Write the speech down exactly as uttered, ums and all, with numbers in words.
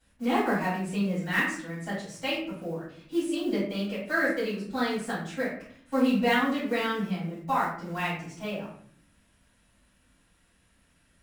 Never having seen his master in such a state before, he seemed to think at first that he was playing some trick, for he bounded round him and barked and wagged his tail.